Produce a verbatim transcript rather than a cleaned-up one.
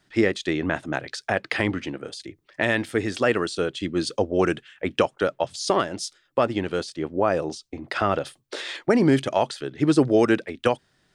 PhD in mathematics at Cambridge University. And for his later research, he was awarded a Doctor of Science by the University of Wales in Cardiff. When he moved to Oxford, he was awarded a Doctor